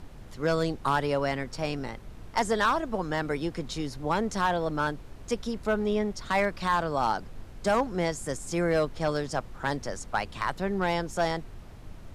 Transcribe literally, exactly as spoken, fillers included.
thrilling audio entertainment. As an Audible member, you can choose one title a month to keep from the entire catalog. Don't miss The Serial Killer's Apprentice by Katherine Ramsland